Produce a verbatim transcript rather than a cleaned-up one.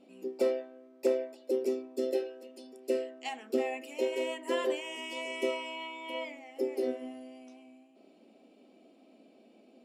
An American honey.